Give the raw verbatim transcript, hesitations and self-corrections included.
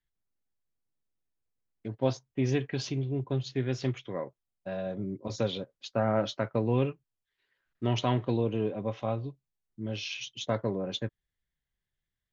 Eu posso dizer que eu sinto-me como se estivesse em Portugal. Ahm, ou seja, está, está calor, não está um calor eh, abafado, mas está calor. Esta